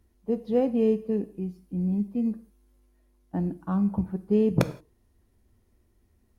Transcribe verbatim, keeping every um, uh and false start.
That radiator is emitting an uncomfortable